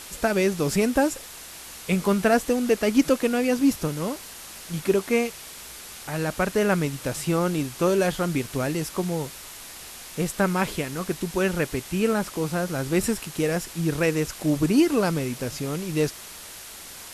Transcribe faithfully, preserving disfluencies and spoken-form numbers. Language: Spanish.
esta vez doscientas, encontraste un detallito que no habías visto, ¿no? Y creo que a la parte de la meditación y de todo el ashram virtual es como esta magia, ¿no? Que tú puedes repetir las cosas las veces que quieras y redescubrir la meditación y des-